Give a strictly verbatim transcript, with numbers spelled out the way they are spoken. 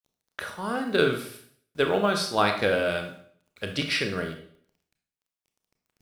kind of, they're almost like a, a dictionary